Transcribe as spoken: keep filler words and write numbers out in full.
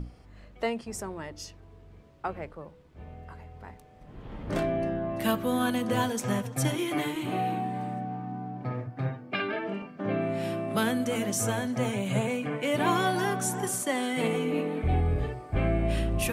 Thank you so much. Okay, cool. Okay, bye. Couple hundred dollars left to your name. Monday to Sunday, hey, it all looks the same.